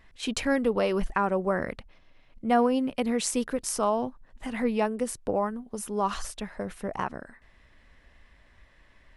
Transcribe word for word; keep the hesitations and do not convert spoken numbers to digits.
She turned away without a word, knowing in her secret soul that her youngest born was lost to her forever.